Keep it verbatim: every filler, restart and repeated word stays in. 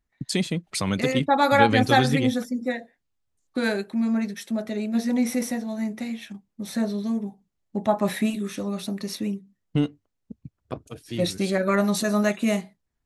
Sim, sim, principalmente Eu aqui. estava agora a Vem vem pensar todas os de vinhos aqui. assim que, que, que o meu marido costuma ter aí, mas eu nem sei se é do Alentejo, ou se é do Douro. O Papa Figos, ele gosta muito desse vinho. Hum, Papa Este diga Figos. agora não sei de onde é que é.